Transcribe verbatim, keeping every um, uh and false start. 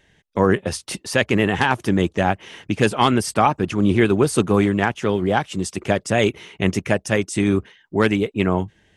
or a second and a half to make that, because on the stoppage, when you hear the whistle go, your natural reaction is to cut tight and to cut tight to where the, you know,